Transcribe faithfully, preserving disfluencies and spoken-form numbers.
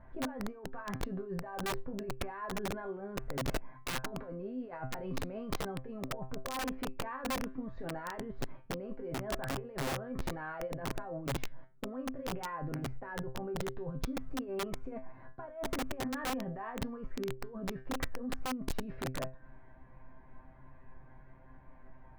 que faziam parte dos dados publicados na Lancet. A companhia aparentemente não tem um corpo qualificado de funcionários e nem presença relevante na área da saúde. Um empregado listado como editor de ciência parece ser, na verdade, um escritor de ficção científica.